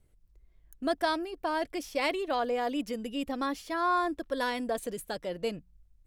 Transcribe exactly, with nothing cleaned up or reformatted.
मकामी पार्क शैह्री रौले आह्‌ली जिंदगी थमां शांत पलायन दा सरिस्ता करदे न।